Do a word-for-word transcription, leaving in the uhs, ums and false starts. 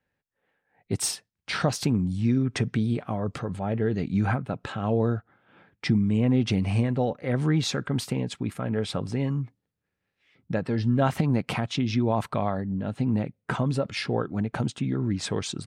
It's trusting you to be our provider, that you have the power to manage and handle every circumstance we find ourselves in, that there's nothing that catches you off guard, nothing that comes up short when it comes to your resources,